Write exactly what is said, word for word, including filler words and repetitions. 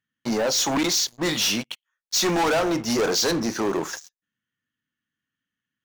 Swis, Biljik, d timura i d-yerzan di Turuft.